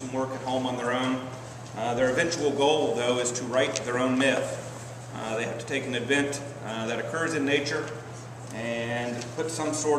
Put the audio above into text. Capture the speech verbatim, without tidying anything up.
work at home on their own. Uh, their eventual goal, though, is to write their own myth. Uh, they have to take an event uh, that occurs in nature and put some sort